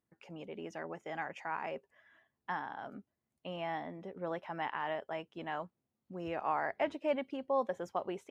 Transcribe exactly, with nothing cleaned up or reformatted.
communities or within our tribe, um, and really come at it like, you know, we are educated people. This is what we